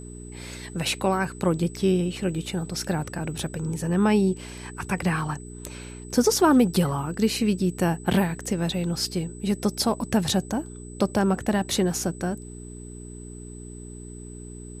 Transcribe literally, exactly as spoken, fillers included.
Ve školách pro děti jejich rodiče na to zkrátka dobře peníze nemají a tak dále. Co to s vámi dělá, když vidíte reakci veřejnosti, že to, co otevřete, to téma, které přinesete,